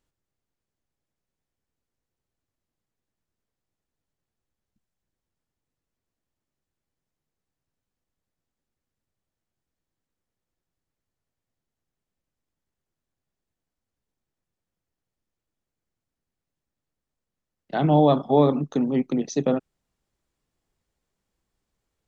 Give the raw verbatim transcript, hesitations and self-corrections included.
يا عم هو هو ممكن ممكن يحسبها.